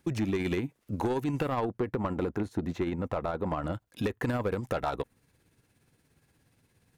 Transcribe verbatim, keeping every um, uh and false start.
ജില്ലയിലെ ഗോവിന്ദറാവുപേട്ട് മണ്ഡലത്തിൽ സ്ഥിതി ചെയ്യുന്ന തടാകമാണ് ലക്നാവരം തടാകം.